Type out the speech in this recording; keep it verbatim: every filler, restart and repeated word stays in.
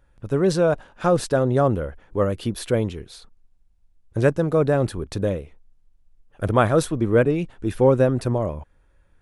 But there is a house down yonder where I keep strangers, and let them go down to it today, and my house will be ready before them tomorrow.